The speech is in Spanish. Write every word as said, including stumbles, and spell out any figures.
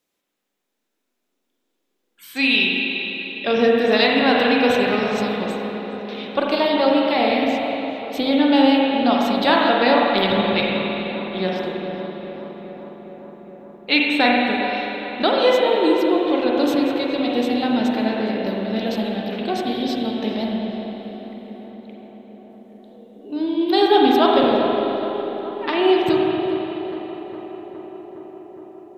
Sí, o sea, te sale animatrónico y cierras los ojos. Porque la lógica es, si ellos no me ven, no, si yo no los veo, ellos no me ven. Y ya está. Exacto. No, y es lo mismo, por ratos es que te metes en la máscara de, de uno de los animatrónicos y ellos no te ven. Mm, No es lo mismo, pero